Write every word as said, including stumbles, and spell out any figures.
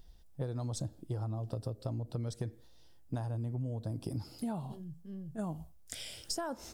erinomaisen ihanalta, tota, mutta myöskin nähdä niin kuin muutenkin. Joo, mm-hmm. Joo. Sä oot